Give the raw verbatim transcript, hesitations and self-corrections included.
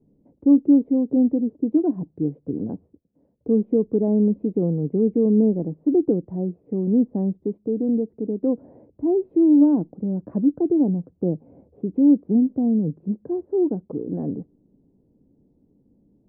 東京証券取引所が発表しています。東証プライム市場の上場銘柄すべてを対象に算出しているんですけれど、対象はこれは株価ではなくて市場全体の時価総額なんです。